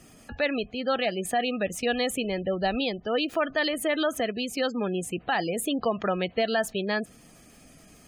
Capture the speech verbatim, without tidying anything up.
Ha permitido realizar inversiones sin endeudamiento y fortalecer los servicios municipales sin comprometer las finanzas.